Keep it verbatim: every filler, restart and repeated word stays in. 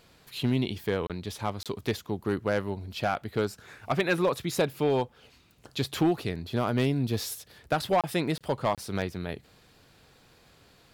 community feel and just have a sort of Discord group where everyone can chat, because I think there's a lot to be said for just talking. Do you know what I mean? Just that's why I think this podcast is amazing, mate.